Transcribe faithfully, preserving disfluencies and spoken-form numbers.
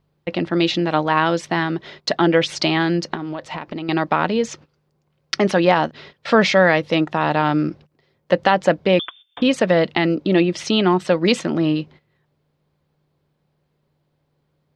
like information that allows them to understand um, what's happening in our bodies. And so, yeah, for sure, I think that um, that that's a big piece of it. And, you know, you've seen also recently